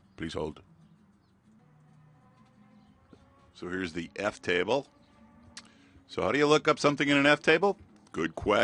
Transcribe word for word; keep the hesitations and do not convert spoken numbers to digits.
Please hold. So here's the F table. So how do you look up something in an F table? Good question.